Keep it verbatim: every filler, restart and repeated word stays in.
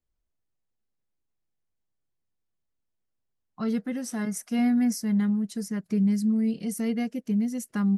Oye, pero ¿sabes qué? Me suena mucho, o sea, tienes muy, esa idea que tienes está